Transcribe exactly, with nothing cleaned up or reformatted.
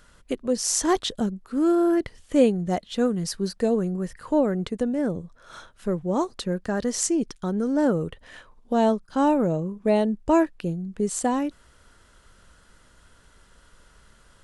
It was such a good thing that Jonas was going with corn to the mill, for Walter got a seat on the load, while Caro ran barking beside